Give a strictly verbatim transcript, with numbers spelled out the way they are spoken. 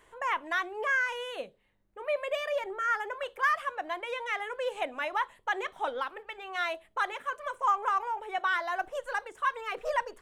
แบบนั้นไงน้องมีไม่ได้เรียนมาแล้วน้องมีกล้าทำแบบนั้นได้ยังไงแล้วน้องมีเห็นไหมว่าตอนนี้ผลลัพธ์มันเป็นยังไงตอนนี้เขาจะมาฟ้องร้องโรงพยาบาลแล้วแล้วพี่จะรับผิดชอบยังไงพี่รับผิด